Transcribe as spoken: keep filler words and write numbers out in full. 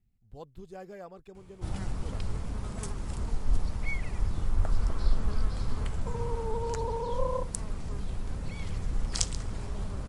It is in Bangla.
বদ্ধ জায়গায় আমার কেমন যেন